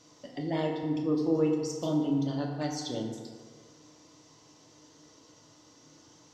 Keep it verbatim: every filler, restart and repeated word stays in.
allowed him to avoid responding to her questions.